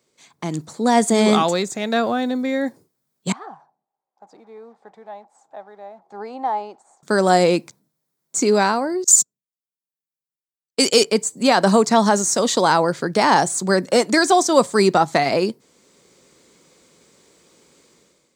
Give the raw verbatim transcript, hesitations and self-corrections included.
and pleasant. You always hand out wine and beer? Yeah. That's what you do for two nights every day? Three nights. For like two hours? It, it, it's, yeah, the hotel has a social hour for guests where it, there's also a free buffet.